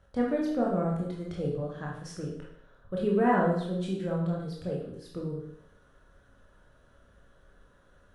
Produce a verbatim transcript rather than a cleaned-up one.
Temperance brought Arthur to the table half asleep, what he roused when she drummed on his plate with a spoon.